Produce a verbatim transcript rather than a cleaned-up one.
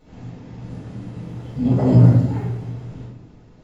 Ну,